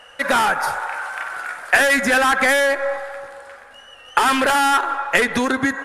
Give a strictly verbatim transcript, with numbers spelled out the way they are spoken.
কাজ এই জেলাকে আমরা এই দুর্বৃত্ত